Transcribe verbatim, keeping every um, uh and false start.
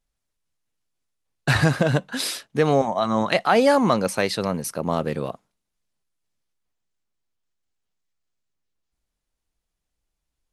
でも、あの、え、アイアンマンが最初なんですか、マーベルは？